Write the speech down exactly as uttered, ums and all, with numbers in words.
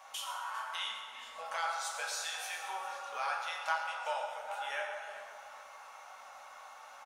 E um caso específico lá de Itapipoca, que é